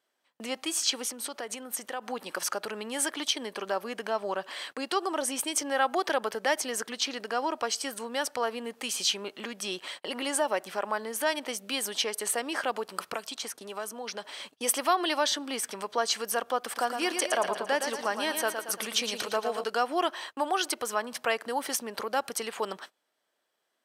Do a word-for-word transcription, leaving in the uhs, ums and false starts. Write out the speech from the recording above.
две тысячи восемьсот одиннадцать работников, с которыми не заключены трудовые договоры. По итогам разъяснительной работы работодатели заключили договоры почти с двумя с половиной тысячами людей. Легализовать неформальную занятость без участия самих работников практически невозможно. Если вам или вашим близким выплачивают зарплату в конверте, работодатель уклоняется от заключения трудового договора, вы можете позвонить в проектный офис Минтруда по телефонам